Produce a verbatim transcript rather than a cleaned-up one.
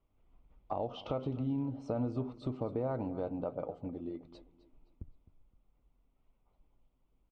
Auch Strategien, seine Sucht zu verbergen, werden dabei offengelegt.